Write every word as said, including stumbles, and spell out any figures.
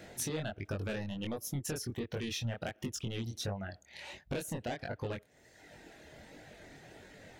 napríklad verejné nemocnice, sú tieto riešenia prakticky neviditeľné. Presne tak, ako lek